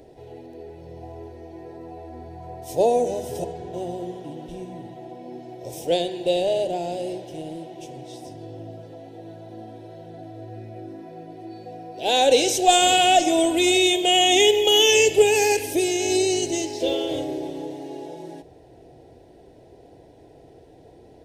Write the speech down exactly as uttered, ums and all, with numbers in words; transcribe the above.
For I found in you a friend that I can trust. That is why you remain my great physician.